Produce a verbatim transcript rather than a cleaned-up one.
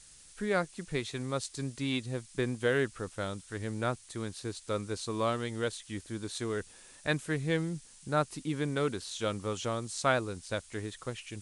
Preoccupation must indeed have been very profound for him not to insist on this alarming rescue through the sewer, and for him not to even notice Jean Valjean's silence after his question.